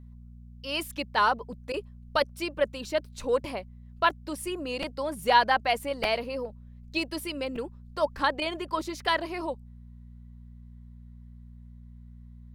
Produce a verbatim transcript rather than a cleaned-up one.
ਇਸ ਕਿਤਾਬ ਉੱਤੇ ਪੱਚੀ ਪ੍ਰਤੀਸ਼ਤ ਛੋਟ ਹੈ ਪਰ ਤੁਸੀਂ ਮੇਰੇ ਤੋਂ ਜ਼ਿਆਦਾ ਪੈਸੇ ਲੈ ਰਹੇ ਹੋ। ਕੀ ਤੁਸੀਂ ਮੈਨੂੰ ਧੋਖਾ ਦੇਣ ਦੀ ਕੋਸ਼ਿਸ਼ ਕਰ ਰਹੇ ਹੋ?